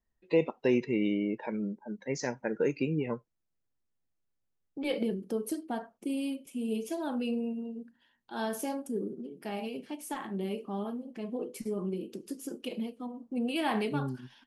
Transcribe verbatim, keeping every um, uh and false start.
Cái party thì Thành Thành thấy sao? Thành có ý kiến gì không? Địa điểm tổ chức party thì chắc là mình ờ, xem thử những cái khách sạn đấy có những cái hội trường để tổ chức sự kiện hay không. Mình nghĩ là nếu mà Ừ.